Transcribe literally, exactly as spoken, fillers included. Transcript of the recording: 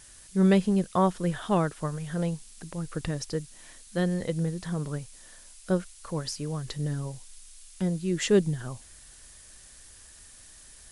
"You're making it awfully hard for me, honey," the boy protested, then admitted humbly, "Of course you want to know. And you should know."